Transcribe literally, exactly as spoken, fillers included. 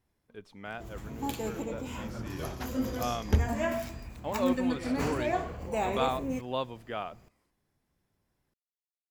It's Matt Evernew for um, I want to open with a story about the love of God.